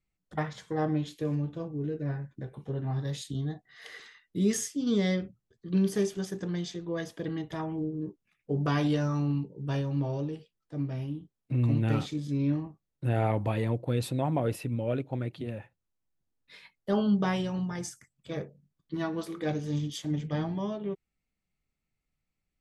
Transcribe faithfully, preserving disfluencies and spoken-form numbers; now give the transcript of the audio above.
Particularmente tenho muito orgulho da, da cultura nordestina. E sim, é, não sei se você também chegou a experimentar o, o baião, o baião mole também, com um Não, peixezinho. ah, o baião eu conheço normal. Esse mole, como é que é? É um baião mais que é- em alguns lugares a gente chama de baião mole,